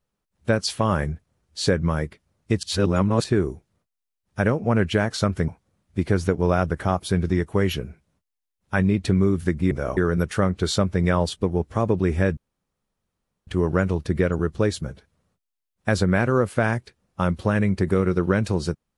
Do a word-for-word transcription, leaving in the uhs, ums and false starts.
"That's fine," said Mike, "it's Lemnos who. I don't want to jack something, because that will add the cops into the equation. I need to move the gear in the trunk to something else, but we'll probably head to a rental to get a replacement. As a matter of fact, I'm planning to go to the rentals at